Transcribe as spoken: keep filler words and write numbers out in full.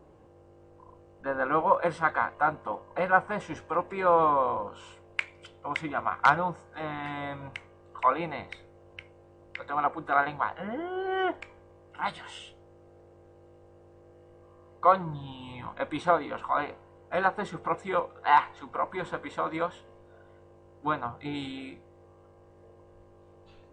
Desde luego, él saca tanto, él hace sus propios, ¿cómo se llama? Anuncios, eh, jolines, lo tengo en la punta de la lengua, eh, rayos, coño, episodios, joder, él hace sus propios, ah, sus propios episodios, bueno, y